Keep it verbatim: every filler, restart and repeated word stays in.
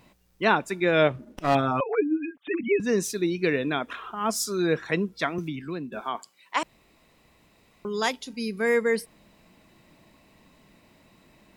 呀，这个呃，我最近认识了一个人呢、啊，他是很讲理论的哈。I like to be very very